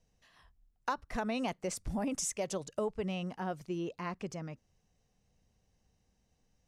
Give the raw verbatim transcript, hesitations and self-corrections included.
Upcoming at this point, scheduled opening of the academic